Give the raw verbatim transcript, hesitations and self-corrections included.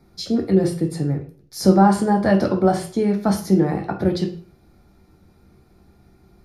investicemi. Co vás na této oblasti fascinuje a proč